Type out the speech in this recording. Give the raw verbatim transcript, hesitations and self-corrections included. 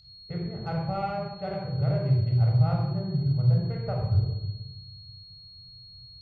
ابن عرفات چرخ غرض ابن عرفات سٕنٛدٮ۪ن حکمتن پٮ۪ٹھ تبصرٕ۔